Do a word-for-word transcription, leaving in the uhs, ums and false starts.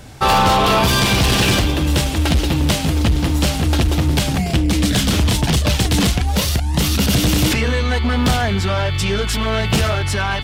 Feeling like my mind's wiped. You look more like your type.